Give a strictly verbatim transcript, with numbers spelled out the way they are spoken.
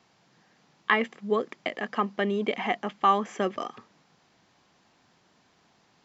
I've worked at a company that had a file server